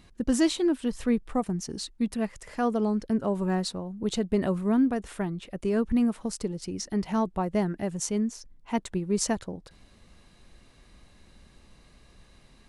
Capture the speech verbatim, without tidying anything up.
The position of the three provinces, Utrecht, Gelderland and Overijssel, which had been overrun by the French at the opening of hostilities and held by them ever since, had to be resettled.